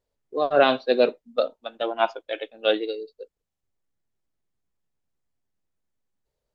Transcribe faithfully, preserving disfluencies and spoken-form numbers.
वो आराम से अगर ब- बंदा बना सकता है टेक्नोलॉजी का यूज करके।